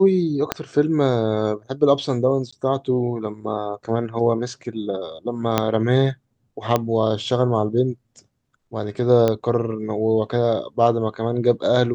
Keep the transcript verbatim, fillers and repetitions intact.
أوي أكتر فيلم آه، بحب الأبس أند داونز بتاعته لما كمان هو مسك ال- لما رماه وحب واشتغل مع البنت. وبعد كده قرر إن هو كده بعد ما كمان جاب أهله